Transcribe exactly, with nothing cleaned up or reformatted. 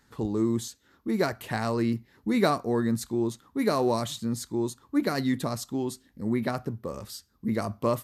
Palouse. We got Cali. We got Oregon schools. We got Washington schools. We got Utah schools. And we got the Buffs. We got Buff